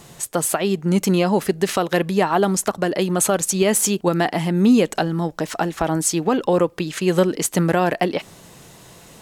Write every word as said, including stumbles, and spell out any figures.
تصعيد نتنياهو في الضفة الغربية على مستقبل أي مسار سياسي، وما أهمية الموقف الفرنسي والأوروبي في ظل استمرار الاحتلال